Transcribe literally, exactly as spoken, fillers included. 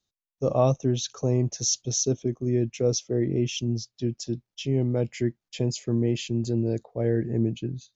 The authors claim to specifically address variations due to geometric transformations in the acquired images.